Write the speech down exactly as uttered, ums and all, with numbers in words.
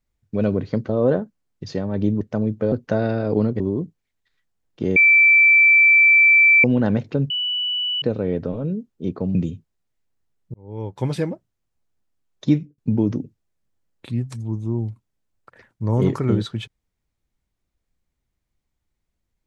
Bueno, por ejemplo, ahora, que se llama Kid, está muy pegado, está uno que que es como una mezcla entre reggaetón y comedy. Oh, ¿cómo se llama? Kid Voodoo. Kid Voodoo. No, Y, nunca lo había y escuchado.